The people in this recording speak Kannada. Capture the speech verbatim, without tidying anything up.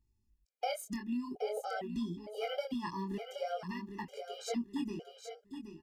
S W S R D ಎರಡನೆಯ ಆವೃತ್ತಿಯ ವೆಬ್ ಅಪ್ಲಿಕೇಶನ್ ಇದೆ.